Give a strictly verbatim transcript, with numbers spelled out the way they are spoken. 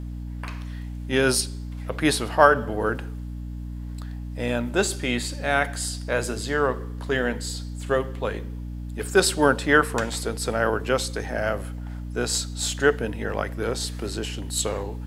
is a piece of hardboard, and this piece acts as a zero clearance throat plate. If this weren't here, for instance, and I were just to have this strip in here like this, positioned so,